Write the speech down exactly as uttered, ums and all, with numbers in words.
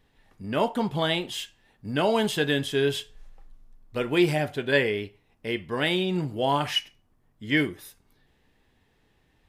No complaints, no incidences, but we have today a brainwashed youth.